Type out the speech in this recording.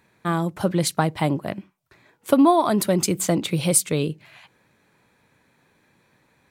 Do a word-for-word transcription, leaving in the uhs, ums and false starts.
now published by Penguin. For more on twentieth century history,